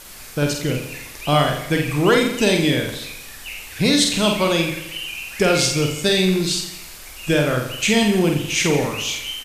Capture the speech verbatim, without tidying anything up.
That's good. All right. The great thing is, his company does the things that are genuine chores.